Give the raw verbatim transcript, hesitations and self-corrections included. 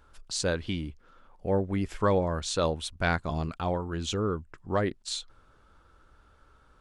said he, or we throw ourselves back on our reserved rights.